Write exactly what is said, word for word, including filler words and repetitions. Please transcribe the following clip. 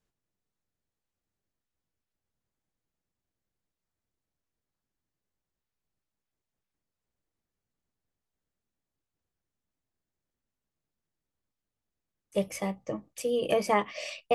Exacto, sí, o sea,